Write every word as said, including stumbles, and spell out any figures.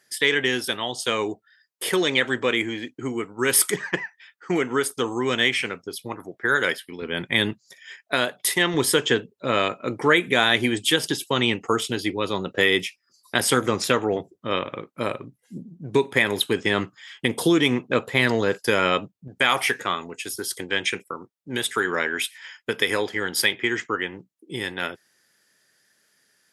state it is, and also killing everybody who who would risk who would risk the ruination of this wonderful paradise we live in. And uh, Tim was such a uh, a great guy. He was just as funny in person as he was on the page. I served on several uh, uh, book panels with him, including a panel at uh, BoucherCon, which is this convention for mystery writers that they held here in Saint Petersburg in in uh,